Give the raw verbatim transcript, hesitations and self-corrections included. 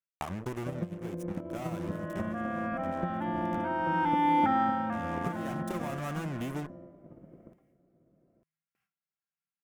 안 고르는 이유가 있습니까? 양적 완화는 미국